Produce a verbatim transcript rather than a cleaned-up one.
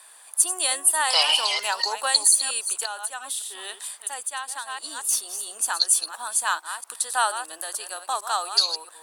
今年在这种两国关系比较僵实，再加上疫情影响的情况下，不知道你们的这个报告又